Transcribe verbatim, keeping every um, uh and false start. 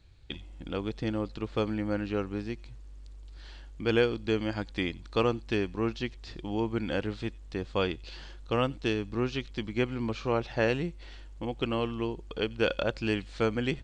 لو جيت هنا قلت له فاميلي مانجر بيزك بلاقي قدامي حاجتين current project و open a Revit فايل. current project بيجيب لي المشروع الحالي، وممكن اقول له ابدأ هاتلي الفاميلي